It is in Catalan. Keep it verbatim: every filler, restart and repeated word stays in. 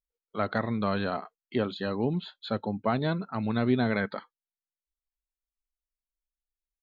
la carn d'olla i els llegums s'acompanyen amb una vinagreta.